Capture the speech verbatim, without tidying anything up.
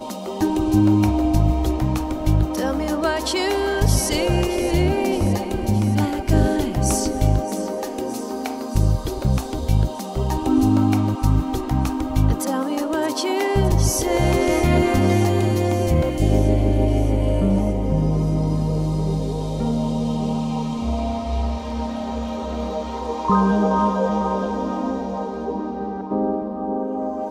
Tell me what you see, black eyes. Tell me what you say.